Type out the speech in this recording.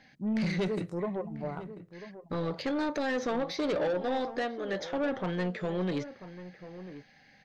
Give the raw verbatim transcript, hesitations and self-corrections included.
음, 그래서 물어보는 거야. 어, 캐나다에서 확실히 언어 때문에 차별받는 경우는 있,